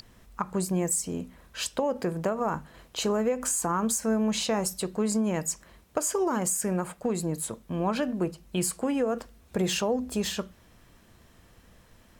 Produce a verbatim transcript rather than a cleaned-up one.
А кузнец ей: «Что ты, вдова? Человек сам своему счастью кузнец. Посылай сына в кузницу, может быть, и скует». Пришел Тишек